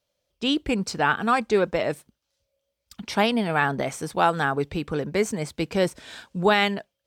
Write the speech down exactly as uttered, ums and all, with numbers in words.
deep into that. And I do a bit of training around this as well now with people in business, because when